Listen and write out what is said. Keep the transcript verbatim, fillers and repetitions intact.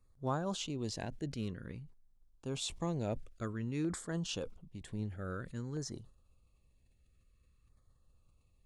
While she was at the deanery, there sprung up a renewed friendship between her and Lizzie.